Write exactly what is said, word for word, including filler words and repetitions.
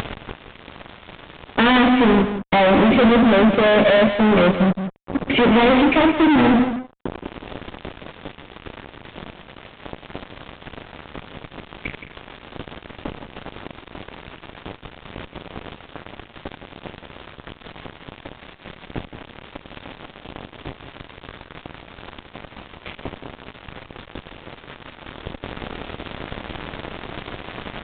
Ah, sim. É, infelizmente é, é assim mesmo. Vai ficar assim mesmo.